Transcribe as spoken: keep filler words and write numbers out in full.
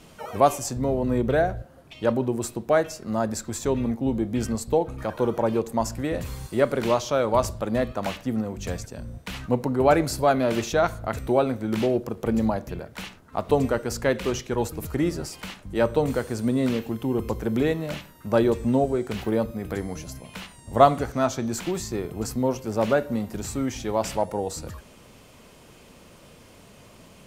двадцать седьмого ноября я буду выступать на дискуссионном клубе «Бизнес Ток», который пройдет в Москве, и я приглашаю вас принять там активное участие. Мы поговорим с вами о вещах, актуальных для любого предпринимателя, о том, как искать точки роста в кризис и о том, как изменение культуры потребления дает новые конкурентные преимущества. В рамках нашей дискуссии вы сможете задать мне интересующие вас вопросы.